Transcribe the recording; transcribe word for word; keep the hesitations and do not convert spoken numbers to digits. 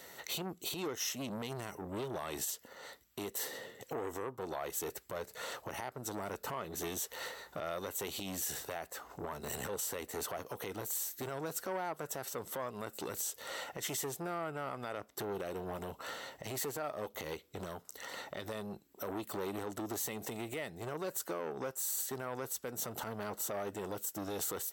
he, he or she may not realize it or verbalize it, but what happens a lot of times is, uh, let's say he's that one, and he'll say to his wife, okay, let's, you know, let's go out, let's have some fun, let's, let's, and she says, no, no, I'm not up to it, I don't want to, and he says, oh, okay, you know, and then a week later, he'll do the same thing again, you know, let's go, let's, you know, let's spend some time outside, you know, let's do this, let's,